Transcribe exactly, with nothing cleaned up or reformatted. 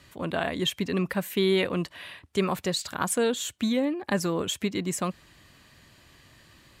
Oder ihr spielt in einem Café und dem auf der Straße spielen? Also spielt ihr die Songs